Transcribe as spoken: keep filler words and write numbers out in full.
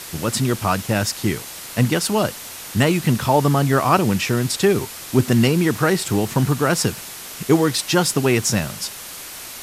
what's in your podcast queue. And guess what? Now you can call them on your auto insurance too with the Name Your Price tool from Progressive. It works just the way it sounds.